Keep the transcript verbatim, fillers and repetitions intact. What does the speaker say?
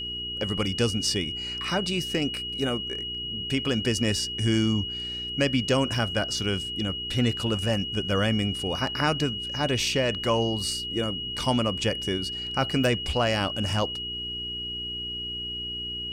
everybody doesn't see. How do you think, you know, people in business who maybe don't have that sort of, you know, pinnacle event that they're aiming for, how, how do how do shared goals, you know, common objectives, how can they play out and help